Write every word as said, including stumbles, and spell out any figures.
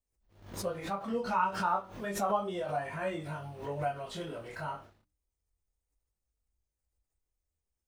สวัสดีครับคุณลูกค้าครับไม่ทราบว่ามีอะไรให้ทางโรงแรมเราช่วยเหลือไหมครับ